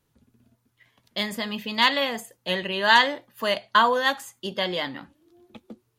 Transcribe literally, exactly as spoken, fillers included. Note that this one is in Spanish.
En semifinales, el rival fue Audax Italiano.